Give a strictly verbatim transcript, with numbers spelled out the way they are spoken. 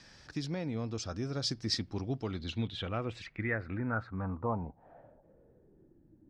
Κτισμένη όντως αντίδραση της Υπουργού Πολιτισμού της Ελλάδος, της κυρίας Λίνας Μενδώνη.